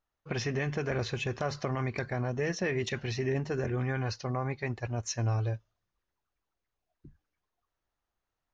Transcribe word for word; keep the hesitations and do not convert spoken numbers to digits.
Presidente della Società Astronomica Canadese e vicepresidente dell'Unione Astronomica Internazionale.